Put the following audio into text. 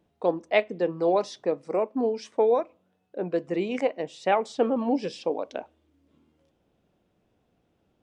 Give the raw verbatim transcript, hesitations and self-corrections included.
Komt ek de Noarske wrotmûs foar, in bedrige en seldsume mûzesoarte.